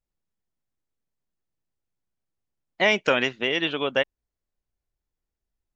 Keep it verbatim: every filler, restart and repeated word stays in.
É, então, ele veio, ele jogou